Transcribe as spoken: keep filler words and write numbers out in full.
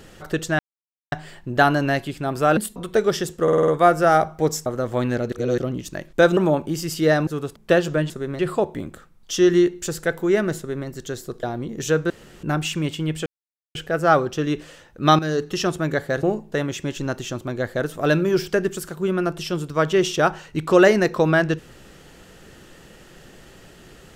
faktyczne dane, na jakich nam zależy. Do tego się sprowadza podstawa wojny radioelektronicznej. Pewną I C C M też będzie sobie mieć hopping, czyli przeskakujemy sobie między częstotami, żeby nam śmieci nie przeszkadzały, czyli mamy tysiąc megaherców, dajemy śmieci na tysiąc megaherców, ale my już wtedy przeskakujemy na tysiąc dwadzieścia i kolejne komendy